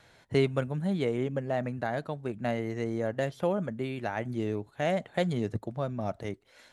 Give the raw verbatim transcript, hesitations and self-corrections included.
Thì mình cũng thấy vậy, mình làm hiện tại ở công việc này thì ờ, đa số là mình đi lại nhiều, khá khá nhiều thì cũng hơi mệt thiệt.